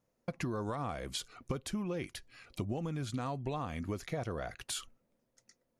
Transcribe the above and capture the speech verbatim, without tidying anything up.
The doctor arrives, but too late. The woman is now blind with cataracts.